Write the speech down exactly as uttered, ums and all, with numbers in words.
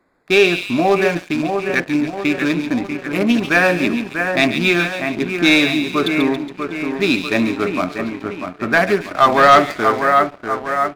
K is more than C, that means C to infinity. Any value, and here if K is equal to three, then you got one. So that is our answer.